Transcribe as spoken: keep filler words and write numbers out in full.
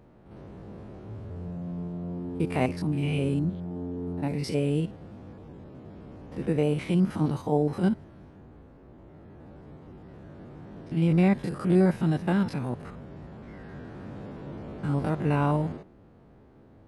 Je kijkt om je heen naar de zee, de beweging van de golven. En je merkt de kleur van het water op. Helder blauw,